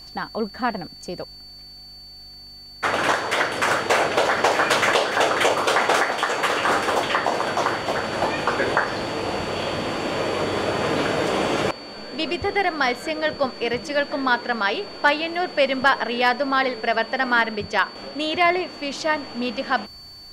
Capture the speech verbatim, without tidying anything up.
ഉദ്ഘാടനം ചെയ്തു. വിവിധതരം മത്സ്യങ്ങൾക്കും ഇറച്ചികൾക്കും മാത്രമായി പയ്യന്നൂർ പെരുമ്പ റിയാദ് മാളിൽ പ്രവർത്തനമാരംഭിച്ച നീരാളി ഫിഷ് ആൻഡ് മീറ്റ് ഹബ്